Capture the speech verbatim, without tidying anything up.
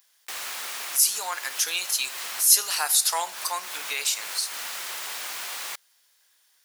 Zion and Trinity still have strong congregations.